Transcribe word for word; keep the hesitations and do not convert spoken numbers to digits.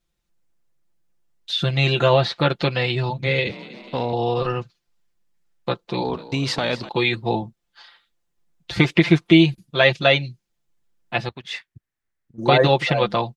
सुनील गावस्कर तो नहीं होंगे। और पतोड़ी शायद कोई हो। फिफ्टी फिफ्टी, लाइफ लाइन, ऐसा कुछ। कोई दो लाइफ ऑप्शन लाइन। बताओ।